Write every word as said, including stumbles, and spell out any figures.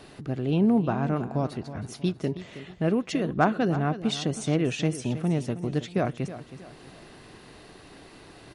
U Berlinu baron Gottfried van Swieten naručio od Bacha da napiše seriju šest simfonija za gudački orkestar.